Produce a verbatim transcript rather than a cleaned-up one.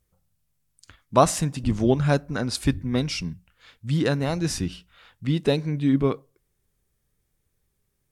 Was sind die Gewohnheiten eines fitten Menschen? Wie ernähren die sich? Wie denken die über